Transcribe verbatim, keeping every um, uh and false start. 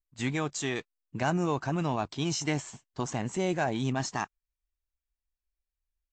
授業中、ガムを噛むのは禁止です、と先生が言いました。